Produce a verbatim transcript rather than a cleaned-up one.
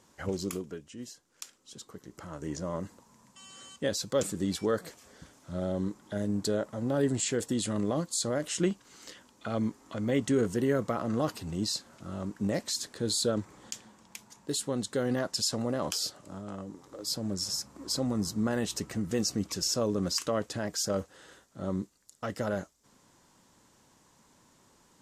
holds a little bit of juice. Let's just quickly power these on. Yeah, so both of these work, um, and uh, I'm not even sure if these are unlocked, so actually um, I may do a video about unlocking these um, next, because um, this one's going out to someone else. Um, someone's someone's managed to convince me to sell them a StarTAC, so um, I gotta